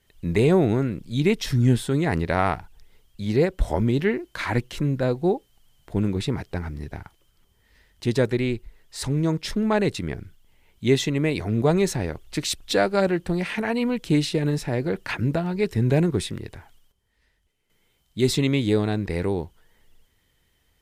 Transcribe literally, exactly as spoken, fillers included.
내용은 일의 중요성이 아니라 일의 범위를 가리킨다고 보는 것이 마땅합니다. 제자들이 성령 충만해지면 예수님의 영광의 사역, 즉 십자가를 통해 하나님을 계시하는 사역을 감당하게 된다는 것입니다. 예수님이 예언한 대로